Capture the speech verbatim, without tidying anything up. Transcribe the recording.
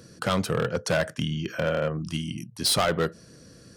counter attack the um, the the cyber